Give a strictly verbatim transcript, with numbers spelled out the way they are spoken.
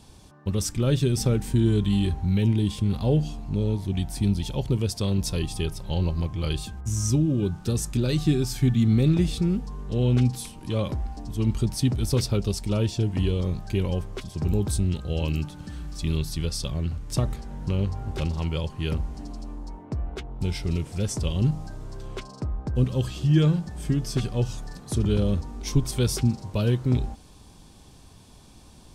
Und das gleiche ist halt für die männlichen auch, ne? So, die ziehen sich auch eine Weste an, zeige ich dir jetzt auch nochmal gleich. So, das gleiche ist für die männlichen und ja, so im Prinzip ist das halt das gleiche. Wir gehen auf so benutzen und ziehen uns die Weste an, zack, ne? Und dann haben wir auch hier eine schöne Weste an. Und auch hier fühlt sich auch so der Schutzwestenbalken